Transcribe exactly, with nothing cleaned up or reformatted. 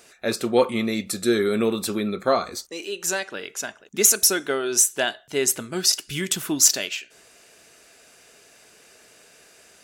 as to what you need to do in order to win the prize. Exactly, exactly. This episode goes that there's the most beautiful station.